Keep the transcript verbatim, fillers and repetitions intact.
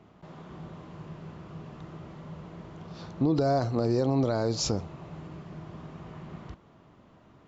ну да наверное нравится